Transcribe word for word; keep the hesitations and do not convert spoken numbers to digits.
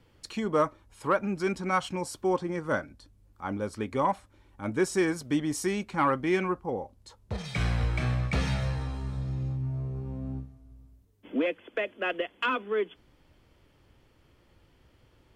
Cuba threatens international sporting event. I'm Leslie Goff, and this is B B C Caribbean Report. We expect that the average